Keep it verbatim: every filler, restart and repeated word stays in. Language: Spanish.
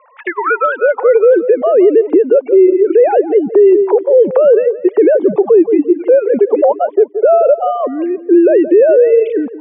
De acuerdo al tema, bien entiendo que realmente, como un padre, se me hace un poco difícil verme cómo aceptar la idea de